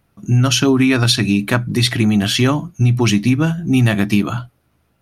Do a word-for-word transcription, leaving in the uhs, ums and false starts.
No s'hauria de seguir cap discriminació ni positiva ni negativa.